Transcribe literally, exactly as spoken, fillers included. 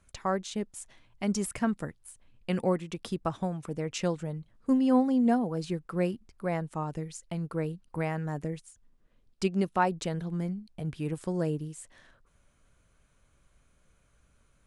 hardships, and discomforts in order to keep a home for their children, whom you only know as your great-grandfathers and great-grandmothers, dignified gentlemen and beautiful ladies